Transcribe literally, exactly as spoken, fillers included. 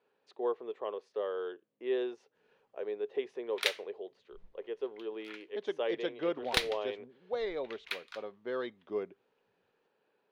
score from the Toronto Star is, I mean, the tasting note definitely holds true. Like, it's a really it's exciting, a, it's a good wine. wine. Just way overscored, but a very good